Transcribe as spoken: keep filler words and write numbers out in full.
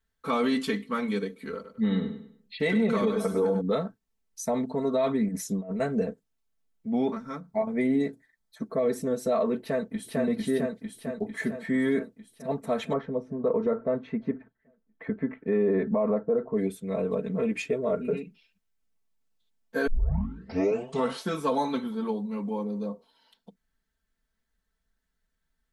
Kahveyi çekmen gerekiyor. Hmm. Şey Türk deniyor tabii kahvesini. onda. Sen bu konuda daha bilgilisin benden de. Bu Aha. kahveyi Türk kahvesini mesela alırken Üstten, üstündeki üstten, üstten, o üstten, üstten, köpüğü üstten, tam taşma üstten. aşamasında ocaktan çekip köpük e, bardaklara koyuyorsun galiba değil mi? Öyle bir şey Hı vardı. hı. Evet, taştığı zaman da güzel olmuyor bu arada.